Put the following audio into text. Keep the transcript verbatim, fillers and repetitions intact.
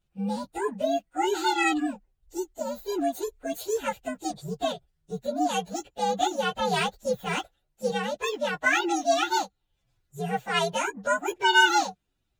मैं तो बिल्कुल हैरान हूँ कि कैसे मुझे कुछ ही हफ्तों के भीतर इतनी अधिक पैदल यातायात के साथ किराए पर व्यापार मिल गया है। यह फायदा बहुत बड़ा है।